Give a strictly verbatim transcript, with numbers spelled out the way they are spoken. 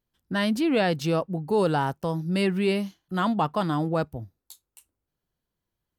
Naịjirịa ji ọkpụ goolu atọ merie na mgbakọ na mwepụ.